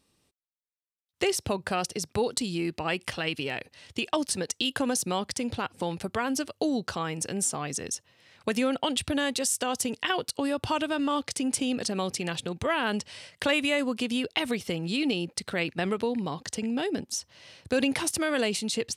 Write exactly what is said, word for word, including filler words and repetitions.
This podcast is brought to you by Klaviyo, the ultimate e-commerce marketing platform for brands of all kinds and sizes. Whether you're an entrepreneur just starting out or you're part of a marketing team at a multinational brand, Klaviyo will give you everything you need to create memorable marketing moments. Building customer relationships